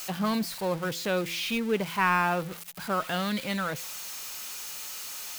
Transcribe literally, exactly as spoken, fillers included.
homeschool her so she would have her own inner